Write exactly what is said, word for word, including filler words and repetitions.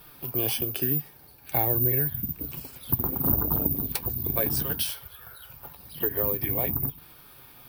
ignition key, power meter, light switch for your L E D light,